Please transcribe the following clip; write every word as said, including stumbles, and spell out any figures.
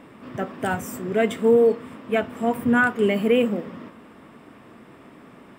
तपता सूरज हो या खौफनाक लहरें हो,